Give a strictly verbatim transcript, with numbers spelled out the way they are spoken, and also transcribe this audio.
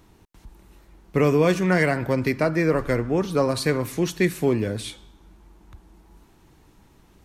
Produeix una gran quantitat d'hidrocarburs de la seva fusta i fulles.